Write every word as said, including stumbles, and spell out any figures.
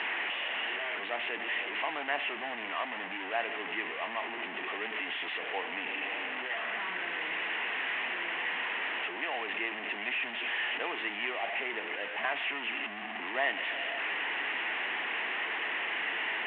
Because I said, if I'm a Macedonian, I'm going to be a radical giver. I'm not looking to Corinthians to support me. So we always gave them to missions. There was a year I paid a, a pastor's rent